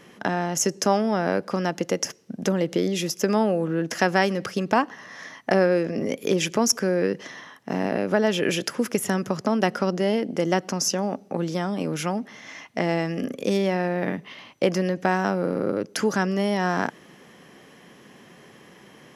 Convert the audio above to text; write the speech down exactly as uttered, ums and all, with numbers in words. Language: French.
euh, ce temps euh, qu'on a peut-être dans les pays justement où le travail ne prime pas. Euh, et je pense que euh, voilà, je, je trouve que c'est important d'accorder de l'attention aux liens et aux gens euh, et, euh, et de ne pas euh, tout ramener à